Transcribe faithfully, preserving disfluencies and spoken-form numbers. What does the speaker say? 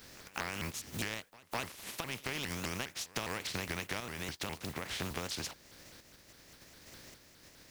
And yeah, I have a funny feeling the next direction they're going to go in is Jonathan Gresham versus